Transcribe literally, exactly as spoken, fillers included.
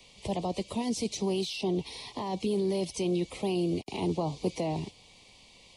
But about the current situation uh, being lived in Ukraine and, well, with the